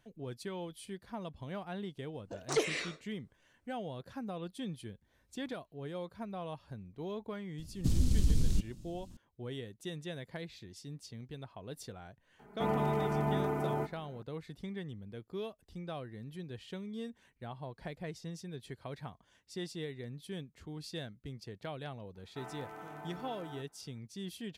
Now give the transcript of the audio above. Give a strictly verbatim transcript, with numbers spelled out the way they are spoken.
我就去看了朋友安利给我的 N C T Dream， 让我看到了俊俊。接着我又看到了很多关于俊俊俊俊的直播，我也渐渐的开始心情变得好了起来。刚考的那几天早上，我都是听着你们的歌，听到任俊的声音，然后开开心心的去考场。谢谢任俊出现并且照亮了我的世界，以后也请继续